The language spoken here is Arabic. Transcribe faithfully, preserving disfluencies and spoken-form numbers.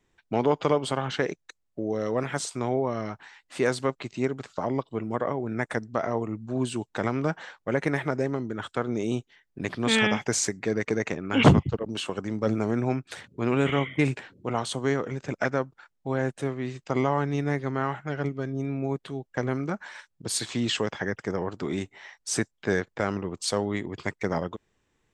موضوع الطلاق بصراحة شائك، و... وأنا حاسس إن هو في أسباب كتير بتتعلق بالمرأة والنكد بقى والبوز والكلام ده، ولكن إحنا دايما بنختار إن إيه، نكنسها امم. تحت السجادة كده كأنها شوية تراب مش واخدين بالنا منهم، ونقول الراجل والعصبية وقلة الأدب وبيطلعوا عينينا يا جماعة واحنا غلبانين موت والكلام ده. بس في شوية حاجات كده برضو إيه، ست بتعمل وبتسوي وتنكد على